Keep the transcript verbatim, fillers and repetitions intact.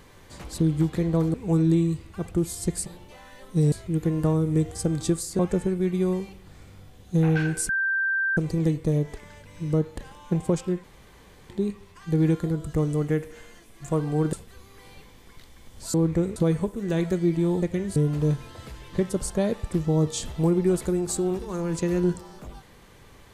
So you can download only up to six. Uh, you can download, make some gifs out of your video and something like that. But unfortunately, the video cannot be downloaded for more than. So, the, so I hope you like the video seconds and uh, hit subscribe to watch more videos coming soon on our channel.